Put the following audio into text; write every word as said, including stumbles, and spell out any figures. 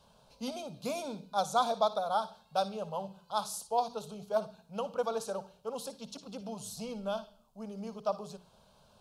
E ninguém as arrebatará da minha mão. As portas do inferno não prevalecerão. Eu não sei que tipo de buzina o inimigo está buzinando.